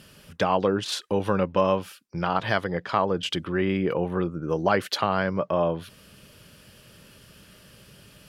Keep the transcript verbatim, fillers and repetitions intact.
dollars over and above not having a college degree over the lifetime of